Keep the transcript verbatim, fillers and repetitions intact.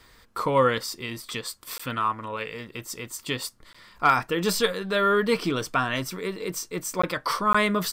chorus is just phenomenal. It, it's it's just uh, they're just they're a ridiculous band. It's it, it's it's like a crime of